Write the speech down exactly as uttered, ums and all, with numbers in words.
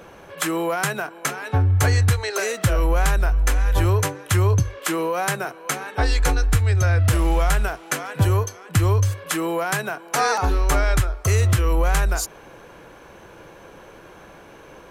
Joanna, how you do me like hey, Joanna, Jo, Jo, Joanna, how you gonna do me like Joanna, Jo, Jo, Joanna, hey Joanna, hey Joanna.